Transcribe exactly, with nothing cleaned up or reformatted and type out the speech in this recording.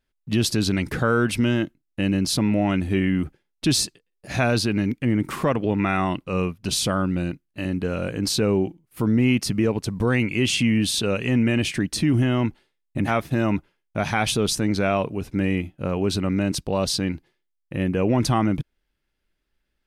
just as an encouragement and in someone who just has an, an incredible amount of discernment. And, uh, and so for me to be able to bring issues uh, in ministry to him and have him uh, hash those things out with me uh, was an immense blessing. And uh, one time in